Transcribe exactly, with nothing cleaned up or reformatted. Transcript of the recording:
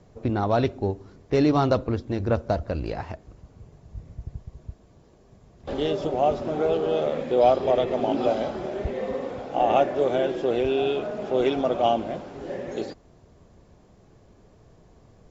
नाबालिग को तेलीबांधा पुलिस ने गिरफ्तार कर लिया है। ये सुभाष नगर दीवारपाड़ा का मामला है। आहत जो है सोहेल सोहेल मरकाम है।